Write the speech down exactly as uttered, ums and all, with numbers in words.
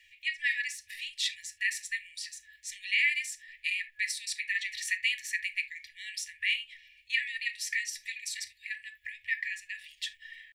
E as maiores vítimas dessas denúncias são mulheres, é, pessoas com idade entre setenta e setenta e quatro anos também, e a maioria dos casos são violações que ocorreram na própria casa da vítima.